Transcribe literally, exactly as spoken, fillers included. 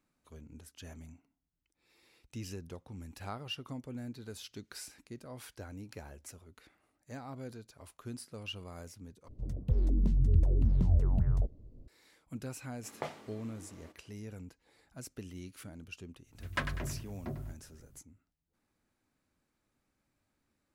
Gründen des Jamming. Diese dokumentarische Komponente des Stücks geht auf Danny Gal zurück. Er arbeitet auf künstlerische Weise mit und das heißt, ohne sie erklärend als Beleg für eine bestimmte Interpretation einzusetzen.